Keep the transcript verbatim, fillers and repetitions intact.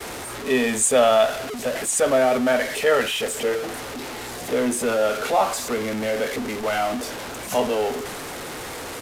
is uh, a semi-automatic carriage shifter. There's a clock spring in there that can be wound, although